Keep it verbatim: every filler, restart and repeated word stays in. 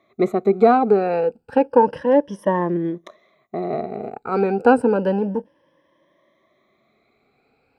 Mais ça te garde euh, très concret, puis ça... euh, en même temps, ça m'a donné beaucoup...